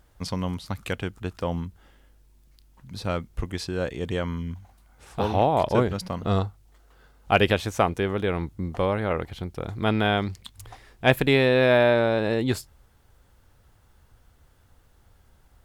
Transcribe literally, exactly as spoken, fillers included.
som de snackar typ lite om så här progressiva E D M-folk. Aha, typ oj. Nästan. Ja. ja, det är kanske är sant. Det är väl det de bör göra då, kanske inte. Men eh, nej, för det är just